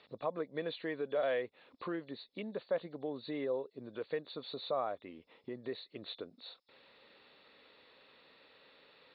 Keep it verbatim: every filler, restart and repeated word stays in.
The public ministry of the day proved its indefatigable zeal in the defence of society in this instance.